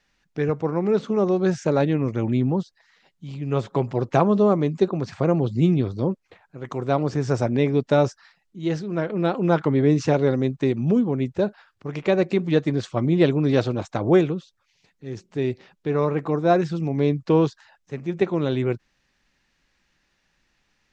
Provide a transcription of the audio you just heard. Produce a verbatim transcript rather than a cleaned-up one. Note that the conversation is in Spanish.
pero por lo menos una o dos veces al año nos reunimos y nos comportamos nuevamente como si fuéramos niños, ¿no? Recordamos esas anécdotas y es una, una, una convivencia realmente muy bonita, porque cada quien pues, ya tiene su familia, algunos ya son hasta abuelos, este, pero recordar esos momentos, sentirte con la libertad